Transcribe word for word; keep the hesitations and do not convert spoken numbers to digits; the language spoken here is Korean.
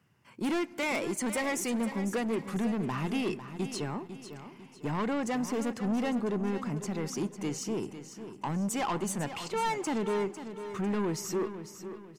이럴 때 저장할 수 있는 공간을 부르는 말이 있죠. 여러 장소에서 동일한 구름을 관찰할 수 있듯이 언제 어디서나 필요한 자료를 불러올 수